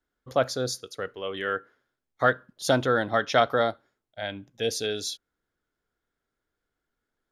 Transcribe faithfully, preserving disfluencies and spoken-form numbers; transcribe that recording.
plexus that's right below your heart center and heart chakra. And this is